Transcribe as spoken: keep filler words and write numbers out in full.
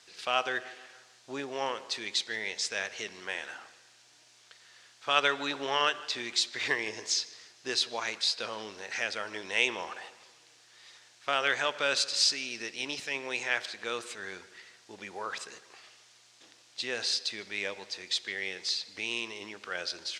Father, we want to experience that hidden manna. Father, we want to experience this white stone that has our new name on it. Father, help us to see that anything we have to go through will be worth it, just to be able to experience being in your presence